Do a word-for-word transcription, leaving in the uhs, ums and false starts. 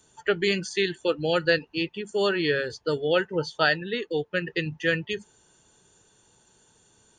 After being sealed for more than eighty-four years, the vault was finally opened in twenty.